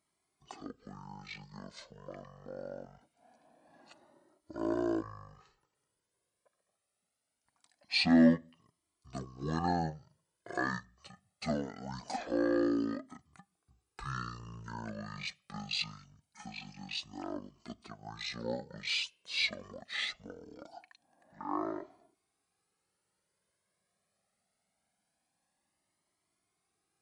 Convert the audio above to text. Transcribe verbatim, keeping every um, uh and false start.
a couple years ago from my mom. Um, so, the winter, I don't recall being nearly as busy as it is now, but the resort was so much smaller. Yeah.